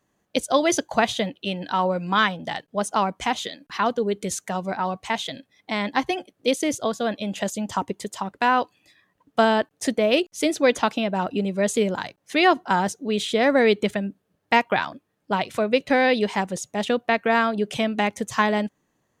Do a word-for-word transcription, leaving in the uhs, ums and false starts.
It's always a question in our mind that what's our passion? How do we discover our passion? And I think this is also an interesting topic to talk about. But today, since we're talking about university life, three of us, we share very different background. Like for Victor, you have a special background. You came back to Thailand